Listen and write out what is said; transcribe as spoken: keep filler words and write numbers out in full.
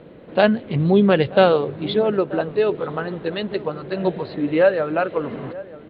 están en muy mal estado y yo lo planteo permanentemente cuando tengo posibilidad de hablar con los funcionarios.